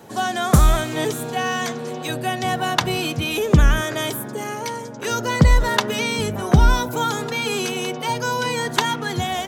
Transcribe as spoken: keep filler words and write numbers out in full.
Gonna understand, you can never be the man I stand. You can never be the one for me. Take away your trouble and